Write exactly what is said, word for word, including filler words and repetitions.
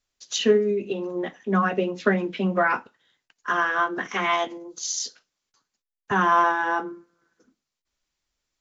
two in Nyabing, three in Pingrup, um, and um,